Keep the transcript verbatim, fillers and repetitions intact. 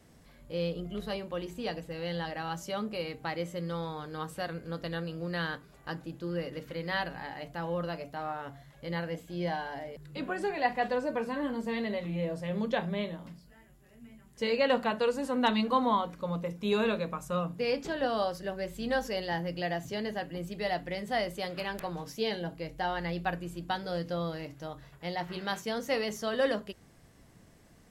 Eh, incluso hay un policía que se ve en la grabación que parece no, no hacer, no tener ninguna actitud de, de frenar a esta horda que estaba enardecida. Y por eso que las catorce personas no se ven en el video, se ven muchas menos. Se ve que los catorce son también como, como testigos de lo que pasó. De hecho, los, los vecinos en las declaraciones al principio de la prensa decían que eran como cien los que estaban ahí participando de todo esto. En la filmación se ve solo los que